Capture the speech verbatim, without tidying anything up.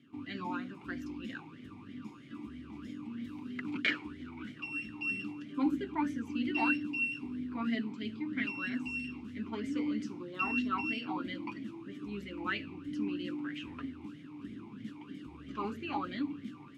and we'll find a place to heat up. Once the crust is heated up, go ahead and take your pint glass and place it into the large Latte element with using light to medium pressure. Close the element